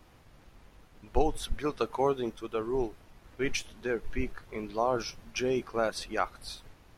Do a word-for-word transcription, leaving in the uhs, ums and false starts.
Boats built according to the rule reached their peak in large J-class yachts.